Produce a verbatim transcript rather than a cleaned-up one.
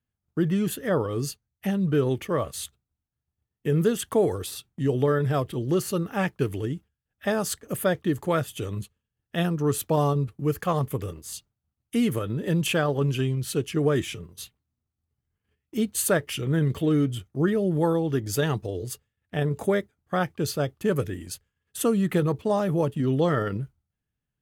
reduce errors, and build trust. In this course, you'll learn how to listen actively, ask effective questions, and respond with confidence, even in challenging situations. Each section includes real-world examples and quick practice activities so you can apply what you learn